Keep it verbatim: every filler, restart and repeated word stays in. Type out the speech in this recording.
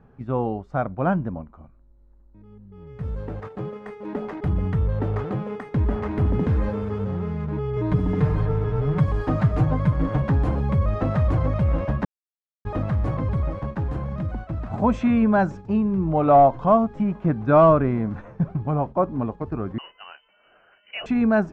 چیزو سر بلندمان کن. خوشیم از این ملاقاتی که داریم. ملاقات ملاقات رادیو. خوشیم از